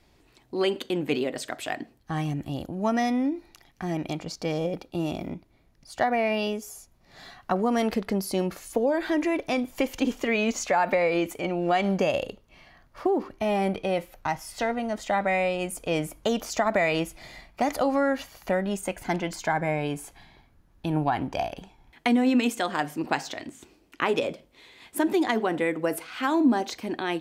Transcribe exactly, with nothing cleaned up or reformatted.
Link in video description. I am a woman. I'm interested in strawberries. A woman could consume four hundred fifty-three strawberries in one day. Whew. And if a serving of strawberries is eight strawberries, that's over thirty-six hundred strawberries in one day. I know you may still have some questions. I did. Something I wondered was, how much can I